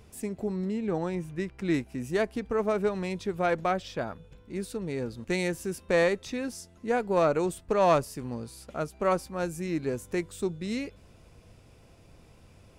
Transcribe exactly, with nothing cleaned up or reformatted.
cinco milhões de cliques. E aqui provavelmente vai baixar. Isso mesmo. Tem esses patches. E agora, os próximos. As próximas ilhas. Tem que subir.